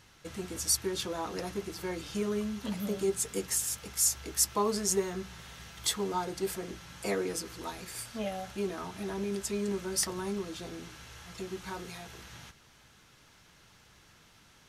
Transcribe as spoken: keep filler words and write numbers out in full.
I think it's a spiritual outlet. I think it's very healing. Mm-hmm. I think it's ex, ex, exposes them to a lot of different areas of life. Yeah. You know, and I mean, it's a universal language, and I think we probably have